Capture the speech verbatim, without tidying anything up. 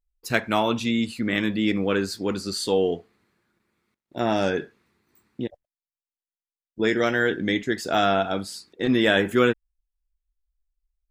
technology, humanity, and what is what is the soul. Uh, yeah, Blade Runner, Matrix. Uh, I was in the. Uh, if you want to